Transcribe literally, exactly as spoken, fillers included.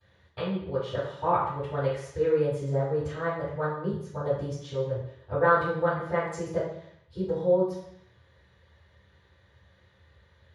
Anguish of heart which one experiences every time that one meets one of these children, around whom one fancies that he beholds